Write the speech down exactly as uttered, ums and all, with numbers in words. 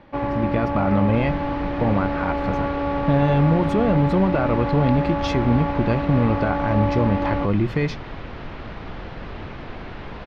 دیگه از برنامه با من حرف بزن. موضوع امروز ما در رابطه با اینه که چگونه کودکمون رو در انجام تکالیفش